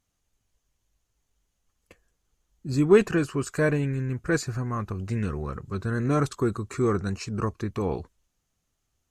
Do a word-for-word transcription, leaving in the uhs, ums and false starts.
The waitress was carrying an impressive amount of dinnerware, but an earthquake occurred and she dropped it all.